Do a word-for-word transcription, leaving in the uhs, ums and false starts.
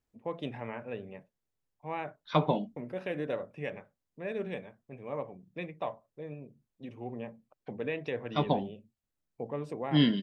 พวกกินทามะอะไรอย่างเงี้ยเพราะว่าครับผมผมก็เคยดูแต่แบบเถื่อนอะไม่ได้ดูเถื่อนนะมันถึงว่าแบบผมเล่น TikTok เล่น YouTube อย่างเงี้ยผมไปเล่นเจอพอครับผมดีอะไรอย่างงี้ผมก็รู้สึกว่าอืม